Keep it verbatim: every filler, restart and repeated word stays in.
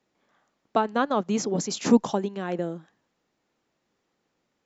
but none of this was his true calling either